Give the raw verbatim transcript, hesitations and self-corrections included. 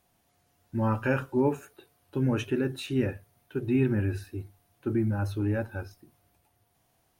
محقق گفت تو مشکلت چیه؟ تو دیر میرسی، تو بیمسئولیت هستی